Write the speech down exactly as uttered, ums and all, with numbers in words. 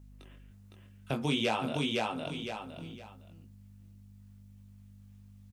很不一样的，不一样的，不一样的，不一样的。